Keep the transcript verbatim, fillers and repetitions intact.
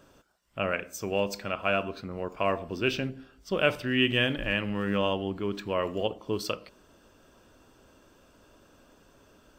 Alright, so Walt's kind of high up, looks in a more powerful position. So F three again, and we uh, will go to our Walt close-up.